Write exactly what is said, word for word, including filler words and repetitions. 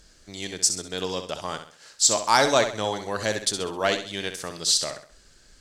units in the middle of the hunt. So I like knowing we're headed to the right unit from the start.